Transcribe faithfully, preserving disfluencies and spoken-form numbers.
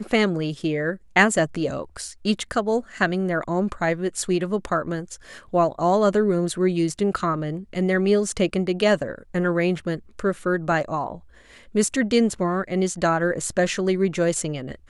family here as at the Oaks, each couple having their own private suite of apartments, while all other rooms were used in common and their meals taken together, an arrangement preferred by all. Mister Dinsmore and his daughter especially rejoicing in it,